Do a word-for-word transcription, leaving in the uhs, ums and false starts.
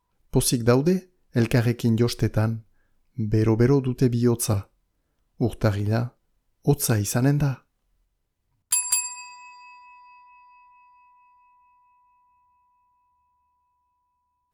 Pozik daude, elkarrekin jostetan, bero-bero dute bihotza. Urtarrila, hotza izanen da.